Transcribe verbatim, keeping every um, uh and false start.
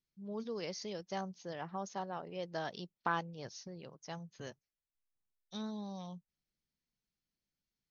母乳也是有这样子，然后三老月的一般也是有这样子。嗯，